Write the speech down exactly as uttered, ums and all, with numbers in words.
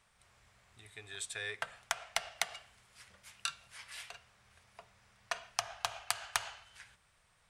you can just take